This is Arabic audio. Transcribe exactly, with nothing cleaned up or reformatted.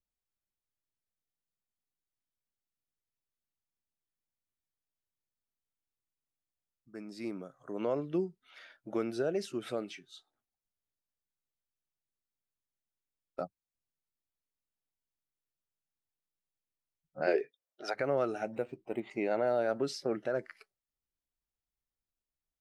بنزيما، رونالدو، جونزاليس وسانشيز. صح. ايوه، اذا كان هو الهداف التاريخي، انا يا بص قلت لك.